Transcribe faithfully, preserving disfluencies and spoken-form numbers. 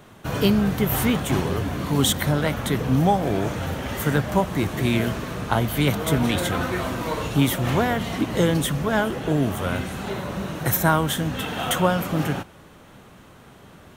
individual who has collected more for the Poppy Appeal, I've yet to meet him. He's well, he earns well over a thousand, twelve hundred